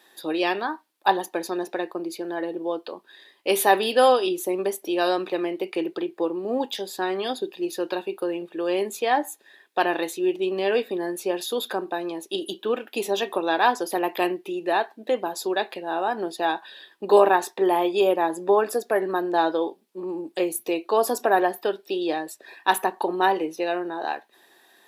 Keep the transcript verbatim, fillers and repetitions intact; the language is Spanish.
Soriana a las personas para condicionar el voto. Es sabido y se ha investigado ampliamente que el P R I por muchos años utilizó tráfico de influencias para recibir dinero y financiar sus campañas. Y, y tú quizás recordarás, o sea, la cantidad de basura que daban, o sea, gorras, playeras, bolsas para el mandado, este, cosas para las tortillas, hasta comales llegaron a dar.